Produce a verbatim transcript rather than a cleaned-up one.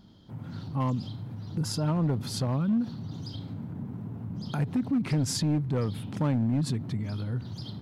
Um, the sound of sun, I think we conceived of playing music together.